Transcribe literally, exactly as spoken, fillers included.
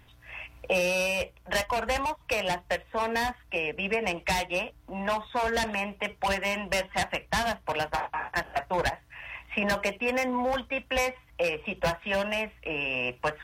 Eh, recordemos que las personas que viven en calle no solamente pueden verse afectadas por las bajas temperaturas, sino que tienen múltiples eh, situaciones eh, pues